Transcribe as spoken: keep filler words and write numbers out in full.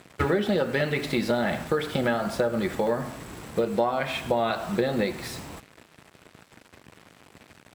Originally a Bendix design, first came out in seventy-four, but Bosch bought Bendix